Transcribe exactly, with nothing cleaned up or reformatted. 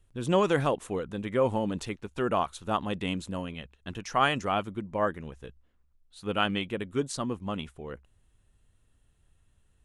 There's no other help for it than to go home and take the third ox without my dame's knowing it, and to try and drive a good bargain with it, so that I may get a good sum of money for it.